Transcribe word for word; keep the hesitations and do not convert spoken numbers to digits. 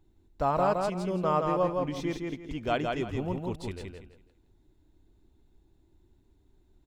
তারা চিহ্ন না দেওয়া পুলিশের একটি গাড়িতে ভ্রমণ করছিলেন।